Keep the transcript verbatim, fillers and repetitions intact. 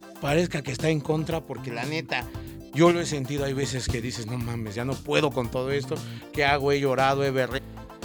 parezca que está en contra, porque la neta, yo lo he sentido, hay veces que dices, no mames, ya no puedo con todo esto, ¿qué hago? He llorado, he berreado.